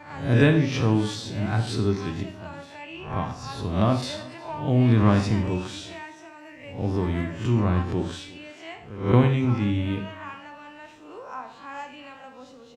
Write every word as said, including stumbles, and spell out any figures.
And then you chose an absolutely different path. So not only writing books, although you do write books, joining the